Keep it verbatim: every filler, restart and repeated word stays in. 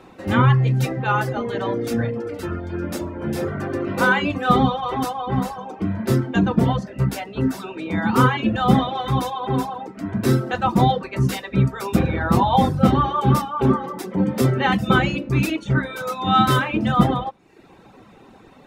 Not if you've got a little trick. I know that the walls couldn't get any gloomier. I know that the hallway can stand to be roomier. Although that might be true, I know